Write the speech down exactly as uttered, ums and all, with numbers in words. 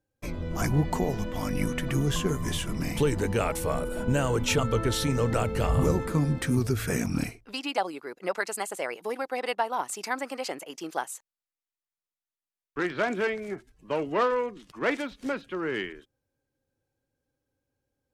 I will call upon you to do a service for me. Play The Godfather, now at Chumba Casino dot com. Welcome to the family. V G W Group, no purchase necessary. Void where prohibited by law. See terms and conditions, eighteen plus. Presenting the world's greatest mysteries.